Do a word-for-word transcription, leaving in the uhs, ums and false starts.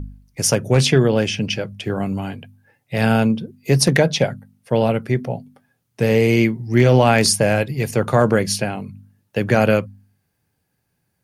It's like, what's your relationship to your own mind? And it's a gut check for a lot of people. They realize that if their car breaks down, they've got to